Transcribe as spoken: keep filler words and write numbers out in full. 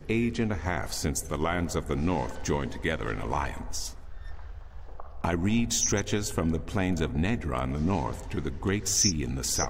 Age and a half since the lands of the North joined together in alliance. Our reed stretches from the plains of Nedra in the north to the Great Sea in the south.